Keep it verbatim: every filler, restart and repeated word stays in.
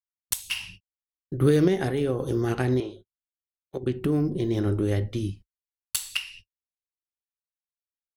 Dwe me aryo I mwaka ni obitum I nino dwe adi.